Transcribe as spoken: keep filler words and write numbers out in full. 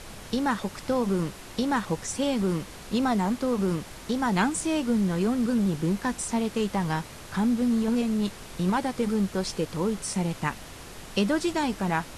今北東軍、今北西軍、今南東軍、今南西軍のよん軍に分割されていたが、寛文よねんに今立軍として統一された。江戸時代から